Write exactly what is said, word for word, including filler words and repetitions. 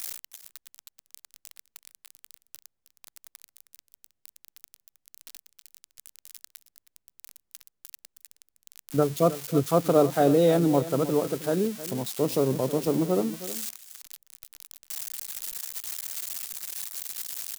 ده الفت- الفترة الحالية يعني مرتبات الوقت الحالي خمستاشر اربعتاشر مثلا.